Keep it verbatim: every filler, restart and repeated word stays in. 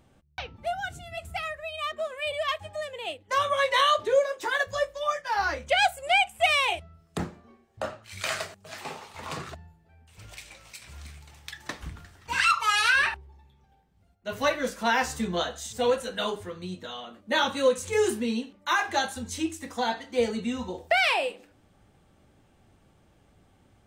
They want you to mix sour green apple and radioactive lemonade. Not right now, dude. I'm trying to play Fortnite. Just mix it. The flavors clash too much, so it's a no from me, dog. Now, if you'll excuse me, I've got some cheeks to clap at Daily Bugle. Babe!